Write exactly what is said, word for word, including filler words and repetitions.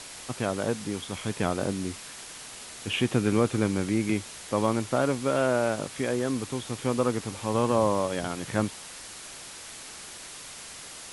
صحتي على قدي وصحتي على قدي. الشتاء دلوقتي لما بيجي، طبعا انت عارف بقى في ايام بتوصل فيها درجة الحرارة يعني خمسة.